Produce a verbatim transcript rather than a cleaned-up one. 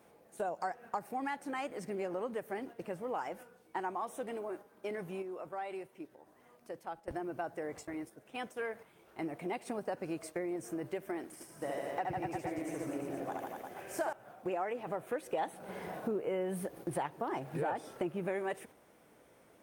So our, our format tonight is going to be a little different because we're live, and I'm also going to interview a variety of people to talk to them about their experience with cancer and their connection with Epic Experience and the difference that Epic Experience has made in their life. So we already have our first guest, who is Zach Bai. Yes. Zach, thank you very much.